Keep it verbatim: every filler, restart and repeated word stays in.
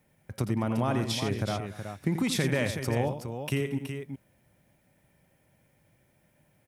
dei manuali eccetera. Fin qui ci hai detto che